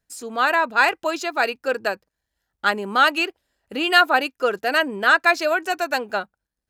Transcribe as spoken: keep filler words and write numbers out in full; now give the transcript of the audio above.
सुमराभायर पयशे फारीक करतात, आनी मागीर रिणां फारीक करतना नाका शेवट जाता तांकां.